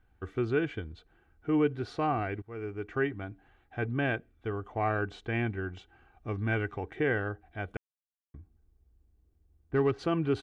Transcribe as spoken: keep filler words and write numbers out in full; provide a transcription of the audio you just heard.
or physicians who would decide whether the treatment had met the required standards of medical care at that time. There was some discussion